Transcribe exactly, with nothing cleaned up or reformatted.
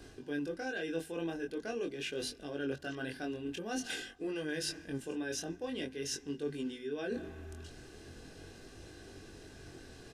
que pueden tocar. Hay dos formas de tocarlo que ellos ahora lo están manejando mucho más. Uno es en forma de zampoña, que es un toque individual.